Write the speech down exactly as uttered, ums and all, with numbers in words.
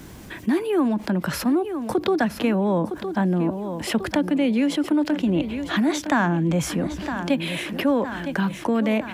何を思ったのか、そのことだけをあの食卓で夕食の時に話したんですよ。で、今日学校で